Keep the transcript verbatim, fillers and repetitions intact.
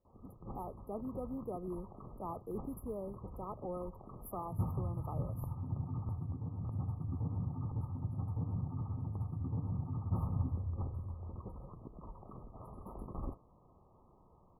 at w w w dot a p t a dot org slash coronavirus.